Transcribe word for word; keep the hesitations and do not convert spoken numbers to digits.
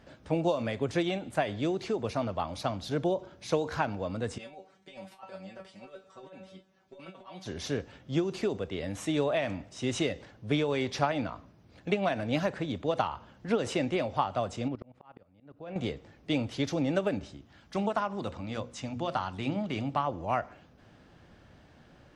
通过美国之音在 YouTube 上的网上直播收看我们的节目，并发表您的评论和问题。我们的网址是 YouTube 点 com 斜线 V O A China。另外呢，您还可以拨打热线电话到节目中发表您的观点，并提出您的问题。中国大陆的朋友，请拨打零零八五二。